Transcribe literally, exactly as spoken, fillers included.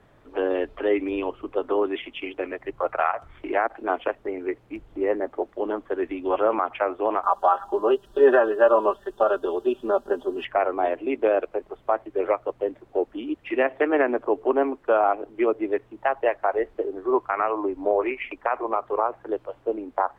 de trei mii o sută douăzeci și cinci de metri pătrați, iar prin această investiție ne propunem să revigorăm acea zonă a parcului prin realizarea unor sectoare de odihnă, pentru mișcare în aer liber, pentru spații de joacă pentru copii și de asemenea ne propunem că biodiversitatea care este în jurul canalului Mori și cadrul natural să le păstrăm intact.